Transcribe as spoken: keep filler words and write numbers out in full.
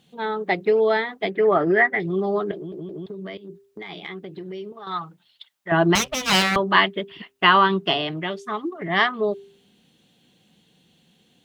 ngon. Cà chua á, cà chua ự á, đừng mua đừng chua bi. Cái này ăn cà chua bi cũng ngon. Rồi mấy cái rau ba rau ăn kèm, rau sống rồi đó, mua